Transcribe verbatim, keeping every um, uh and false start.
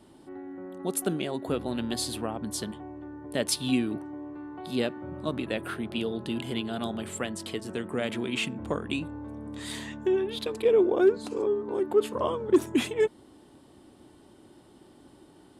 What's the male equivalent of Missus Robinson? That's you. Yep, I'll be that creepy old dude hitting on all my friends' kids at their graduation party. I just don't get it, why? So, like, what's wrong with me?